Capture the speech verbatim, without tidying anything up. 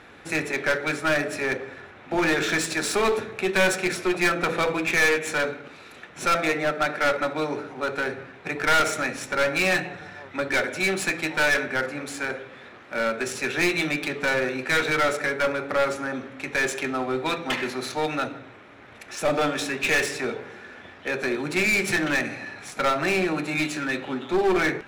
Как вы знаете, более шестисот китайских студентов обучается. Сам я неоднократно был в этой прекрасной стране. Мы гордимся Китаем, гордимся э, достижениями Китая. И каждый раз, когда мы празднуем китайский Новый год, мы, безусловно, становимся частью этой удивительной страны, удивительной культуры.